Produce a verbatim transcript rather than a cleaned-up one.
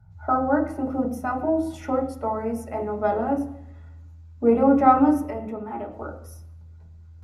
Her works include several short stories and novellas, radio dramas, and dramatic works.